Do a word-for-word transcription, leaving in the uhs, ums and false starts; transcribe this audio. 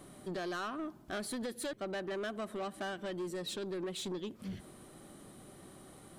dollars. Ensuite de ça, probablement, il va falloir faire des achats de machinerie.